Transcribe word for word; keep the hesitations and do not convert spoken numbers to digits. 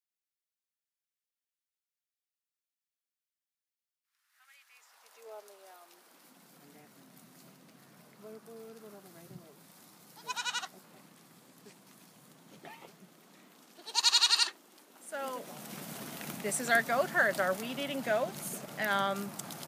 How many days did you do on the, um... eleven. What, what about on the right away? Okay. So, this is our goat herd, our weed-eating goats. Um,